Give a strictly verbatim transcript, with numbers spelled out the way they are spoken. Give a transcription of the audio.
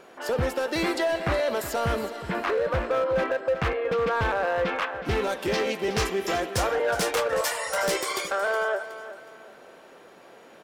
So Mister D J, play my song. Play my song and let me feel right. Me like cake, me mix me like coming up and go like ah.